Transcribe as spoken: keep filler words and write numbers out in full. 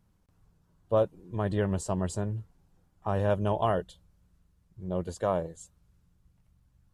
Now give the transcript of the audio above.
But, my dear Miss Summerson, I have no art, no disguise.